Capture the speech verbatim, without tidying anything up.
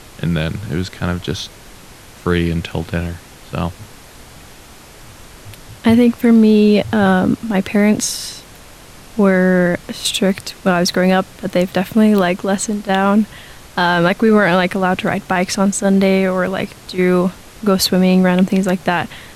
and then it was kind of just free until dinner. So I think for me, um, my parents were strict when I was growing up, but they've definitely like lessened down. Um, like we weren't like allowed to ride bikes on Sunday or like do go swimming, random things like that.